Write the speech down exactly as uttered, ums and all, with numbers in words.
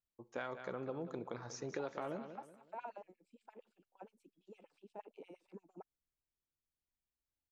وبتاع والكلام ده، ممكن نكون حاسين كده بالظبط، فعلا. فحاسه فعلا ان في فرق في الكواليتي كبير، في فرق في موضوع